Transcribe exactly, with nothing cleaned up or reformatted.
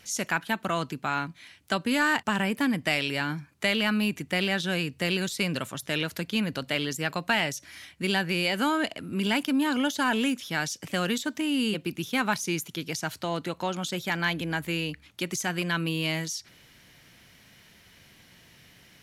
σε κάποια πρότυπα, τα οποία παρά ήταν τέλεια. Τέλεια μύτη, τέλεια ζωή, τέλειο σύντροφος, τέλειο αυτοκίνητο, τέλειες διακοπές. Δηλαδή, εδώ μιλάει και μια γλώσσα αλήθειας. Θεωρείς ότι η επιτυχία βασίστηκε και σε αυτό, ότι ο κόσμος έχει ανάγκη να δει και τις αδυναμίες?